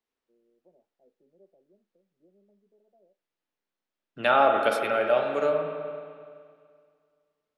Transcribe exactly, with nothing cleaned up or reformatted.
Eh, bueno, al primero caliente, viene el maldito rotador. No, porque si no el hombro.